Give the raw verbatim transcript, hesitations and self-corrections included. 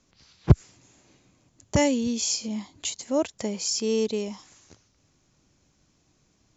таисия четвертая серия